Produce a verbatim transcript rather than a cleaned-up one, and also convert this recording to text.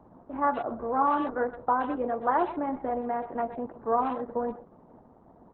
to have a Braun versus Bobby in a last man standing match, and I think Braun is going